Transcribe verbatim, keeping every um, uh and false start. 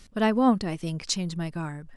But I won't, I think, change my garb.